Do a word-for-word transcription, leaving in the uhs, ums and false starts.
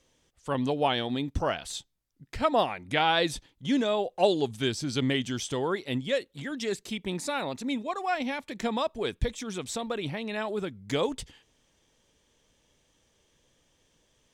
From the Wyoming Press. Come on, guys. You know all of this is a major story, and yet you're just keeping silence. I mean, what do I have to come up with? Pictures of somebody hanging out with a goat?